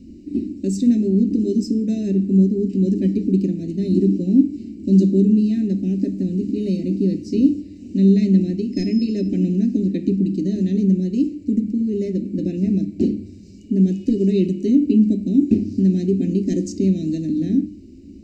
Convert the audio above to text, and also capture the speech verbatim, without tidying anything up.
First நம்ம ஊற்றும் போது சூடாக இருக்கும்போது ஊற்றும் போது கட்டி பிடிக்கிற மாதிரி தான் இருக்கும். கொஞ்சம் பொறுமையாக அந்த பாத்திரத்தை வந்து கீழே இறக்கி வச்சு நல்லா இந்த மாதிரி கரண்டியில் பண்ணோம்னா கொஞ்சம் கட்டி பிடிக்குது. அதனால் இந்த மாதிரி துடுப்பு இல்லை இது இந்த பாருங்கள் மத்து, இந்த மத்து கூட எடுத்து பின்பக்கம் இந்த மாதிரி பண்ணி கரைச்சிட்டே வாங்க நல்லா.